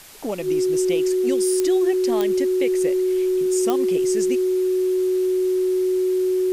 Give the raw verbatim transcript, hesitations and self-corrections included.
one of these mistakes, you'll still have time to fix it. In some cases, the